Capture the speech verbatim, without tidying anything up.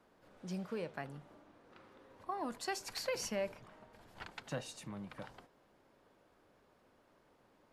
Dziękuję pani. O, cześć Krzysiek. Cześć Monika.